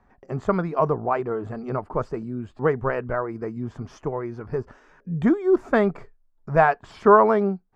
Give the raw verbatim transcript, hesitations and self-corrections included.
and some of the other writers, and, you know, of course, they used Ray Bradbury, they used some stories of his. Do you think that Serling